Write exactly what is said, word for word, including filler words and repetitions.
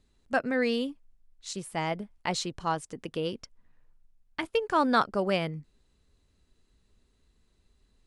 "But Marie," she said as she paused at the gate, "I think I'll not go in."